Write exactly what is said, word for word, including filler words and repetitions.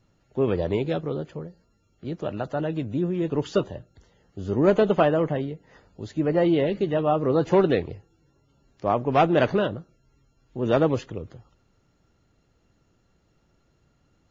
कोई वजह नहीं है कि आप रोजा छोड़ें, ये तो अल्लाह ताला की दी हुई एक रुख्सत है, जरूरत है तो फायदा उठाइए। उसकी वजह यह है कि जब आप रोजा छोड़ देंगे तो आपको बाद में रखना है ना, वो ज्यादा मुश्किल होता है।